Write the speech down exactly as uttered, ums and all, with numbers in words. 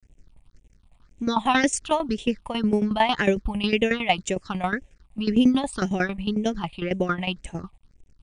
মহাৰাষ্ট্ৰ, বিশেষকৈ মুম্বাই আৰু পুনেৰ দৰে ৰাজ্যখনৰ বিভিন্ন চহৰ ভিন্ন ভাষীৰে বৰ্ণাঢ্য।